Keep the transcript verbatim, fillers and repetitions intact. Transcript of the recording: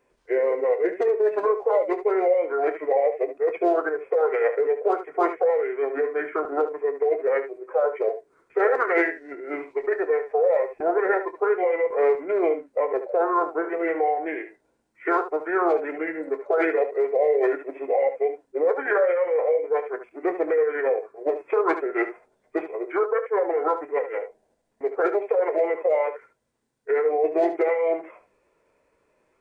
And uh, they said there's a real crowd just play longer, which is awesome. That's where we're going to start at. And of course, the first Friday, then we have to make sure we represent those guys with the car show. Saturday is the big event for us. We're going to have the parade line up at noon on the corner of Wrigley and Maumee. Sheriff Revere will be leading the parade up as always, which is awesome. And every year I honor all the veterans. It doesn't matter, you know, what service it is. If you're a veteran, I'm going to represent you. The parade will start at one o'clock, and it will go down